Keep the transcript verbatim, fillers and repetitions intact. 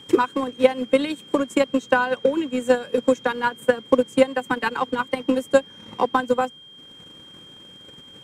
machen und ihren billig produzierten Stahl ohne diese Ökostandards produzieren, dass man dann auch nachdenken müsste, ob man sowas